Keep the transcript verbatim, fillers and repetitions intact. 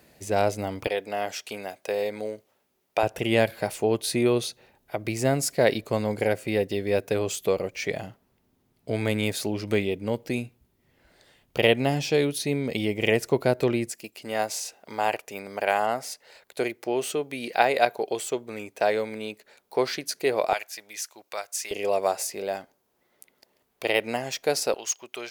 záznam prednášky na tému Patriarcha Fócios a byzantská ikonografia deviateho storočia. Umenie v službe jednoty? Prednášajúcim je gréckokatolícky kňaz Martin Mráz, ktorý pôsobí aj ako osobný tajomník košického arcibiskupa Cyrila Vasila. Prednáška sa uskutoční